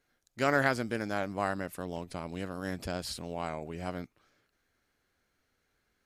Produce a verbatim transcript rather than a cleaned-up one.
Gunnar hasn't been in that environment for a long time. We haven't ran tests in a while. We haven't